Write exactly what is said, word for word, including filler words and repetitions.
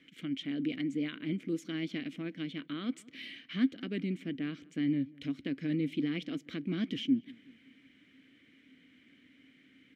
von Shelby ein sehr einflussreicher, erfolgreicher Arzt, hat aber den Verdacht, seine Tochter könne vielleicht aus pragmatischen